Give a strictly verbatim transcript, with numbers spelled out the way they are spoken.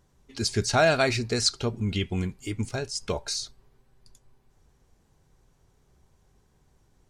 gibt es für zahlreiche Desktop-Umgebungen ebenfalls Docks.